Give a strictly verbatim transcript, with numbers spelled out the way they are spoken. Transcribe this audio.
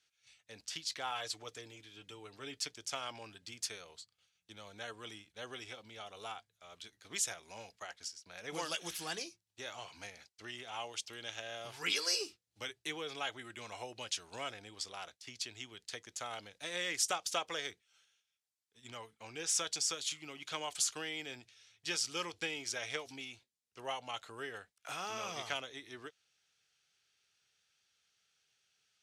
and teach guys what they needed to do, and really took the time on the details. You know, and that really that really helped me out a lot. Uh, because we used to have long practices, man. They with, weren't with Lenny. Yeah. Oh man, three hours, three and a half. Really? But it wasn't like we were doing a whole bunch of running. It was a lot of teaching. He would take the time and, hey, hey, hey stop, stop, play. Hey, you know, on this such and such, you, you know, you come off a screen, and just little things that helped me throughout my career. Oh. You know, it kind of, it, it